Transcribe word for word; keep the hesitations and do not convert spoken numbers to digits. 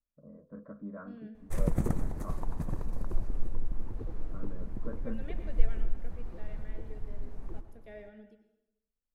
eh, per capire anche mm. chi è e come fa. Allora, Secondo me potevano approfittare meglio del fatto che avevano di